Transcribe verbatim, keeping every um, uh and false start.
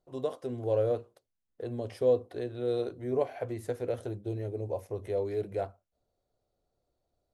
ضغط المباريات، الماتشات اللي بيروح بيسافر اخر الدنيا جنوب افريقيا ويرجع.